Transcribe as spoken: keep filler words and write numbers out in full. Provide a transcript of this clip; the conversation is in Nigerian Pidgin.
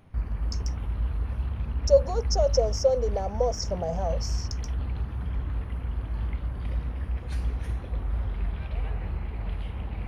To go church on Sunday na must for my house.